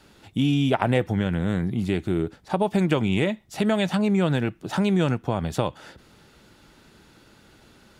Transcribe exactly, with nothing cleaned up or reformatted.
이 안에 보면은 이제 그 사법행정위에 세 명의 상임위원회를 상임위원을 포함해서